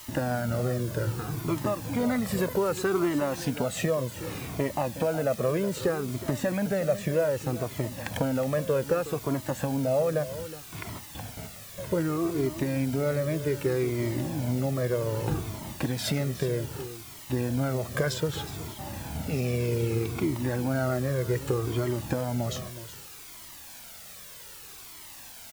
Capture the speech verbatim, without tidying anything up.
noventa. Doctor, ¿qué análisis se puede hacer de la situación eh, actual de la provincia, especialmente de la ciudad de Santa Fe, con el aumento de casos, con esta segunda ola? Bueno, este, indudablemente que hay un número creciente de nuevos casos, eh, que de alguna manera que esto ya lo estábamos